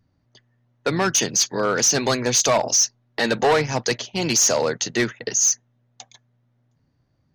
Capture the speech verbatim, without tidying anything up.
The merchants were assembling their stalls, and the boy helped a candy seller to do his.